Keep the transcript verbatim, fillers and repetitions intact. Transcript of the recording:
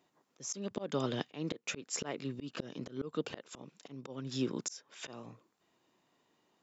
The Singapore dollar ended trade slightly weaker in the local platform and bond yields fell.